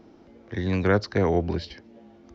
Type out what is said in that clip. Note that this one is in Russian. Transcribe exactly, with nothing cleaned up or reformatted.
ленинградская область